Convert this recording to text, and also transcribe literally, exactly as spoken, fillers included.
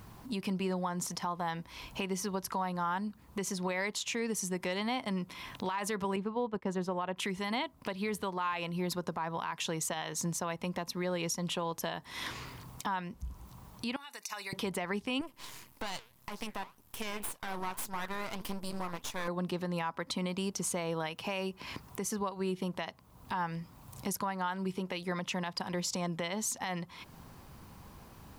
you can be the ones to tell them, hey, this is what's going on. This is where it's true. This is the good in it. And lies are believable because there's a lot of truth in it. But here's the lie, and here's what the Bible actually says. And so I think that's really essential to, um, you don't have to tell your kids everything, but I think that kids are a lot smarter and can be more mature when given the opportunity to say, like, hey, this is what we think that um, is going on. We think that you're mature enough to understand this. And